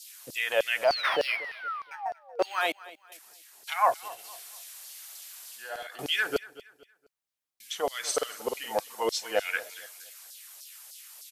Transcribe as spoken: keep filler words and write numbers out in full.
Dude, and I gotta say, no idea, powerful. Yeah, neither did until I started looking more closely at it.